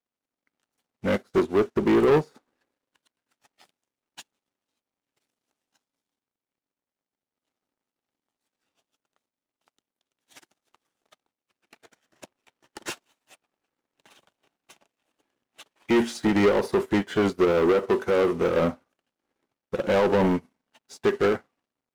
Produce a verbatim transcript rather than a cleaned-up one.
Next is with the Beatles. Each C D also features the replica of the, the album sticker